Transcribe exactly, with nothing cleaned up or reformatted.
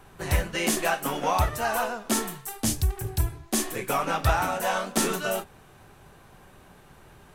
And they've got no water. They're gonna bow down to the